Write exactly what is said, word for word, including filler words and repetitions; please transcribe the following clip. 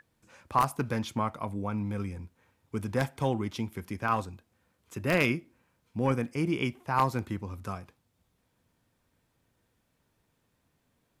passed the benchmark of one million, with the death toll reaching fifty thousand. Today, more than eighty-eight thousand people have died.